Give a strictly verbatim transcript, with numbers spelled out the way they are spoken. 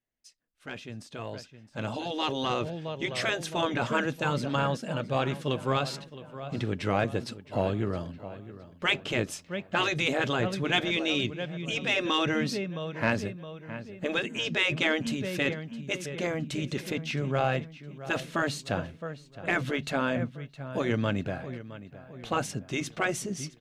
fresh installs, and a whole lot of love, you transformed one hundred thousand miles and a body full of rust into a drive that's all your own. Brake kits, L E D headlights, whatever you need, eBay Motors has it. And with eBay Guaranteed Fit, it's guaranteed to fit your ride the first time, every time, or your money back. Plus, at these prices,